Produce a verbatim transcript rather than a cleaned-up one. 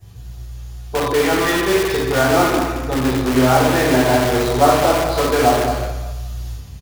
Posteriormente estudió en Londres, donde estudió arte en la Universidad Scots Varta Soterrae.